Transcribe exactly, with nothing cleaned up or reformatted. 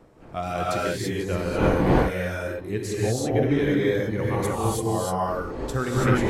Uh, to get it done, and it's only going to be, you know, hospitals are turning